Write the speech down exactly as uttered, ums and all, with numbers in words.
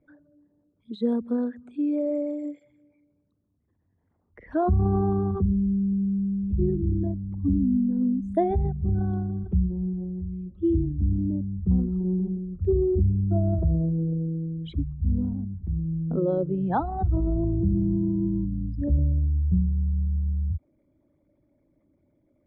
j'appartiens quand il me prend dans ses bras, il me parle tout bas, je vois la vie en rose.